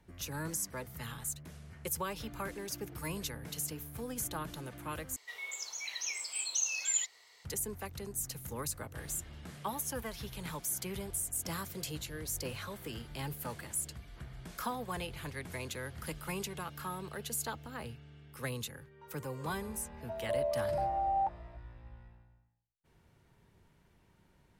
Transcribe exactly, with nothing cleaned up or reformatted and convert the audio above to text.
germs spread fast. It's why he partners with Grainger to stay fully stocked on the products, disinfectants to floor scrubbers. Also that he can help students, staff, and teachers stay healthy and focused. Call one eight hundred Grainger, click Grainger dot com, or just stop by. Grainger, for the ones who get it done.